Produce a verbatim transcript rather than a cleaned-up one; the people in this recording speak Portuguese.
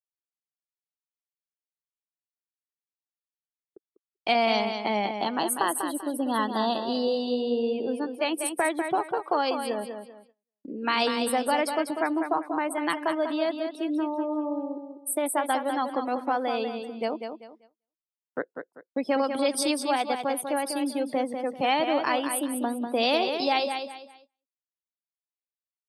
É, é, é mais fácil de cozinhar, né, e os nutrientes perdem pouca coisa. Mas agora, de qualquer forma, o foco mais é na caloria do que no ser saudável não, como eu falei, entendeu? Porque o objetivo é, depois que eu atingir o peso que eu quero, aí sim manter, e aí